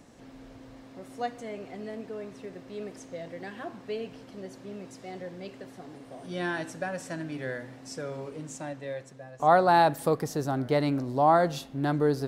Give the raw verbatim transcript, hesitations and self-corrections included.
reflecting and then going through the beam expander. Now, how big can this beam expander make the filming volume? Yeah, it's about a centimeter. So inside there, it's about a centimeter. Our lab focuses on getting large numbers of